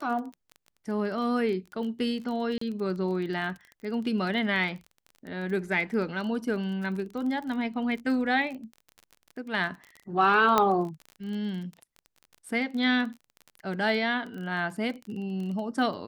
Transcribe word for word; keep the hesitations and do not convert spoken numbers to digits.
Không. Trời ơi, công ty tôi vừa rồi là cái công ty mới này này ờ, được giải thưởng là môi trường làm việc tốt nhất năm hai không hai tư đấy. Tức là Wow. ừm, sếp nha. Ở đây á là sếp ừm, hỗ trợ